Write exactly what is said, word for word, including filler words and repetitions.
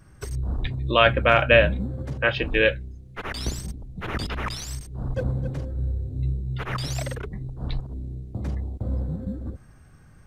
Like about there. That should do it.